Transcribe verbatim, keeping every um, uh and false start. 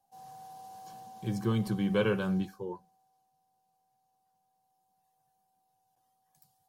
It's going to be better than before.